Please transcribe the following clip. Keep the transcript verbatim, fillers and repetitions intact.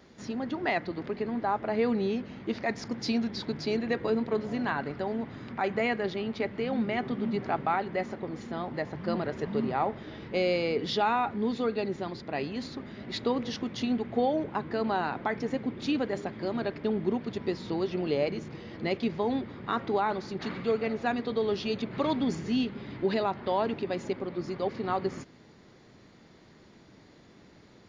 em cima de um método, porque não dá para reunir e ficar discutindo, discutindo e depois não produzir nada. Então, a ideia da gente é ter um método de trabalho dessa comissão, dessa Câmara Setorial. É, já nos organizamos para isso. Estou discutindo com a Câmara, a parte executiva dessa Câmara, que tem um grupo de pessoas, de mulheres, né, que vão atuar no sentido de organizar a metodologia e de produzir o relatório que vai ser produzido ao final desses